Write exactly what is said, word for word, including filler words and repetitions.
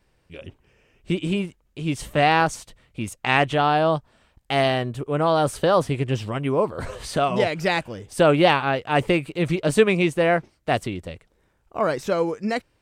good. He he he's fast. He's agile. And when all else fails, he can just run you over. So yeah, exactly. So yeah, I, I think if he, assuming he's there, that's who you take. All right. So next